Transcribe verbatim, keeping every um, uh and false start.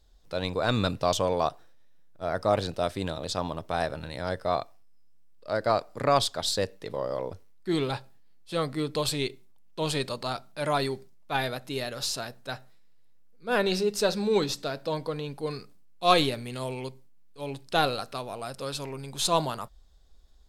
tai niin kuin M M-tasolla ää, karsinta ja finaali samana päivänä, niin aika, aika raskas setti voi olla. Kyllä, se on kyllä tosi, tosi tota raju päivä tiedossa, että mä en itse asiassa muista, että onko niin kuin aiemmin ollut, ollut tällä tavalla, että olisi ollut niin kuin samana.